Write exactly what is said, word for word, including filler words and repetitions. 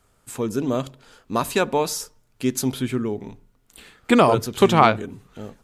voll Sinn macht. Mafia-Boss geht zum Psychologen. Genau, total. Ja.